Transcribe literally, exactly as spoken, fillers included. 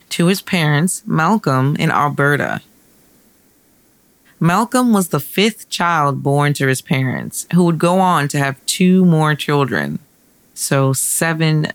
to his parents, Malcolm in Alberta. Malcolm was the fifth child born to his parents, who would go on to have two more children. So seven